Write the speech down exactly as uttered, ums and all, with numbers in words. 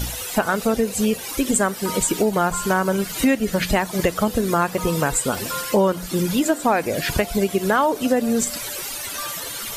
verantwortet sie die gesamten S E O-Maßnahmen für die Verstärkung der Content-Marketing-Maßnahmen. Und in dieser Folge sprechen wir genau über News